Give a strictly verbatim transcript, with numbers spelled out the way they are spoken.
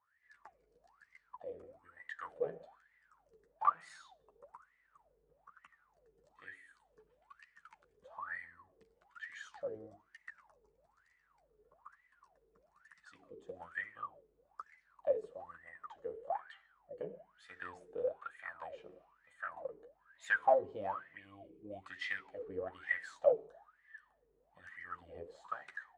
Or you want to go what? Us? If time to string is equal to November, that's when we want to go flat. Okay? So there's the, the foundation, the framework. So from here, we need to check if we already have stock. And if we already have stock,